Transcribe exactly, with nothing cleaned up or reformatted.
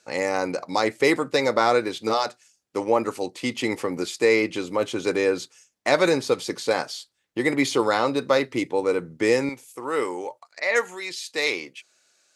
And my favorite thing about it is not the wonderful teaching from the stage as much as it is evidence of success. You're going to be surrounded by people that have been through every stage